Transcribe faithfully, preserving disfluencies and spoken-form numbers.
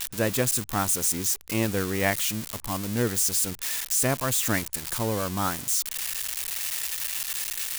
the digestive processes, and their reaction upon the nervous system sap our strength and color our minds.